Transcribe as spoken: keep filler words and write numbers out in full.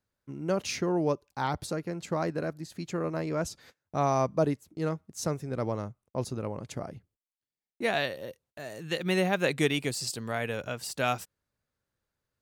not sure what apps I can try that have this feature on iOS, uh, but it's, you know, it's something that I wanna also that I wanna try. Yeah, uh, th- I mean, they have that good ecosystem, right, of, of stuff.